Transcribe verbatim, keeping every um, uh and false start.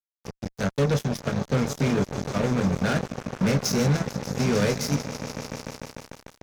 δυνατώντας τον Ισπανοφόν φίλο του Φαούλ Μενά με έξι ένα δύο έξι